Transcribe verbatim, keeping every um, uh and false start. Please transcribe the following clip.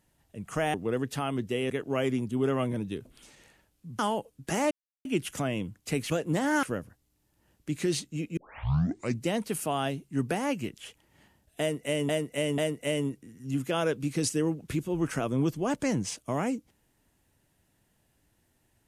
and crash, whatever time of day I get writing, do whatever I'm going to do. Now, baggage claim takes, but now forever, because you, you identify your baggage. And, and, and, and, and, and you've got it because there were people were traveling with weapons, all right?